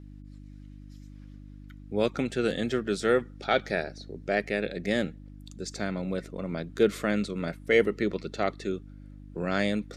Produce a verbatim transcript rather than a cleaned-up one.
Welcome to the Injured Reserve podcast. We're back at it again. This time I'm with one of my good friends, one of my favorite people to talk to, Ryan